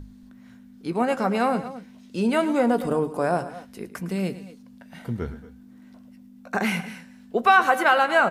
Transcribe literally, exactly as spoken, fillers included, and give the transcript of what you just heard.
이번에 가면 이 년 후에나 돌아올 거야. 근데 근데 아, 오빠가 가지 말라면